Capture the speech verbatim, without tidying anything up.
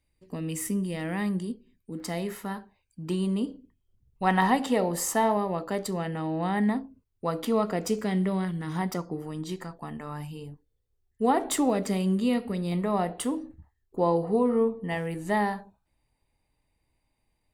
kwa misingi ya rangi, utaifa, dini. Wana haki ya usawa wakati wanaoana, wakiwa katika ndoa na hata kuvunjika kwa ndoa hiyo. Watu wataingia kwenye ndoa tu kwa uhuru na ridhaa